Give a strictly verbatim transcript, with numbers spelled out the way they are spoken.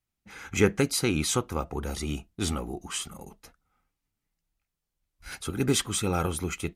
že teď se jí sotva podaří znovu usnout. Co kdyby zkusila rozluštit